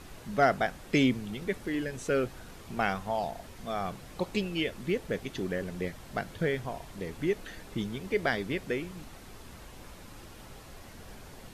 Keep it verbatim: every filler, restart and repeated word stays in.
và bạn tìm những cái freelancer mà họ uh, có kinh nghiệm viết về cái chủ đề làm đẹp, bạn thuê họ để viết, thì những cái bài viết đấy